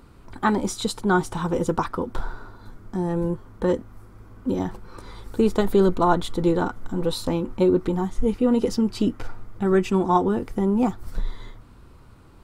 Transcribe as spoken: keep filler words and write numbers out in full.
and it's just nice to have it as a backup. Um, but yeah, please don't feel obliged to do that. I'm just saying it would be nice if you want to get some cheap original artwork, then yeah,